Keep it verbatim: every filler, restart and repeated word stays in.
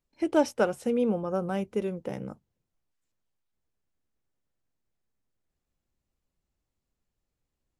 下手したらセミもまだ鳴いてるみたいな。